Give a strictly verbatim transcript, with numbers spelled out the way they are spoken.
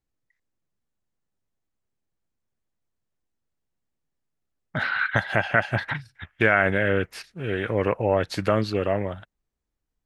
Yani evet, e, o, o açıdan zor ama.